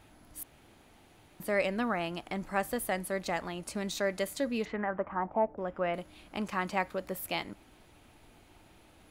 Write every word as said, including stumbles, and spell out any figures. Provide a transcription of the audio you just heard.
sensor in the ring and press the sensor gently to ensure distribution of the contact liquid and contact with the skin.